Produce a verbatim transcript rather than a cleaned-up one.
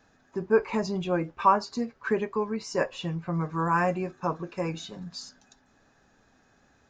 The book has enjoyed positive critical reception from a variety of publications.